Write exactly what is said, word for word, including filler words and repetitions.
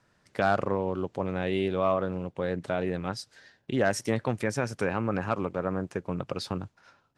carro, lo ponen ahí, lo abren, uno puede entrar y demás. Y ya si tienes confianza, se te dejan manejarlo claramente con la persona.